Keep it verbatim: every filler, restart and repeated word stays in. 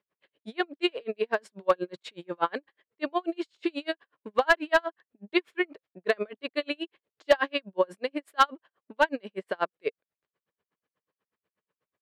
یِم تہِ اِنڈیاہَس بولنہٕ چھِ یِوان تِمو نِش چھِ یہِ واریاہ ڈِفرنٹ گریمیٹِکلی چاہے بوزنہٕ حِساب وننہٕ حِساب تہِ۔